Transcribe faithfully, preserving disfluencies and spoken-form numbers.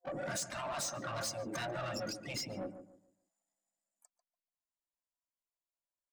Es troba sota la ciutat de la justícia.